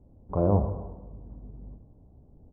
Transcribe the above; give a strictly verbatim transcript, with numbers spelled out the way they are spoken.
까요?